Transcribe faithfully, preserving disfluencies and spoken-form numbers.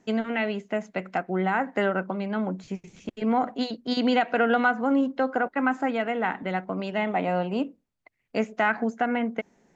tiene una vista espectacular, te lo recomiendo muchísimo. Y, y mira, pero lo más bonito, creo que más allá de la, de la comida en Valladolid, está justamente